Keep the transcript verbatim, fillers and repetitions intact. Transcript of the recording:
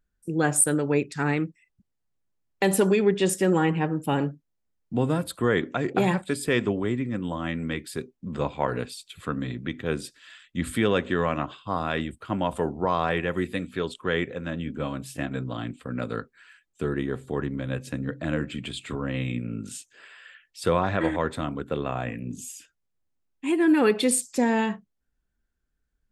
less than the wait time. And so we were just in line having fun. Well, that's great. I, yeah. I have to say the waiting in line makes it the hardest for me because you feel like you're on a high, you've come off a ride, everything feels great. And then you go and stand in line for another thirty or forty minutes and your energy just drains. So I have a hard time with the lines. I don't know. It just, uh,